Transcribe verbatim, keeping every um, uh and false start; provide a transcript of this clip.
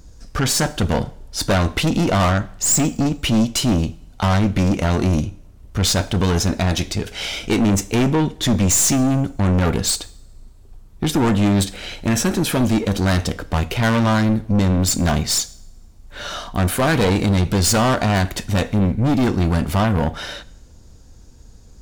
Perceptible, spelled P E R C E P T I B L E. Perceptible is an adjective. It means able to be seen or noticed. Here's the word used in a sentence from The Atlantic by Caroline Mims Nice. On Friday, in a bizarre act that immediately went viral,